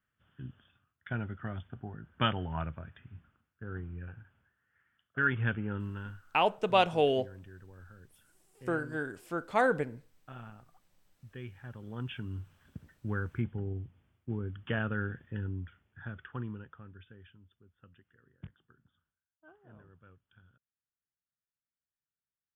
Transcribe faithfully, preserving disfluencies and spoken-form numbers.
It's kind of across the board, but a lot of I T. Very, uh, very heavy on uh, out the butthole. Near and dear to our hearts. For and, for carbon. Uh, they had a luncheon where people would gather and have twenty-minute conversations with subject area experts, oh. and there were about uh,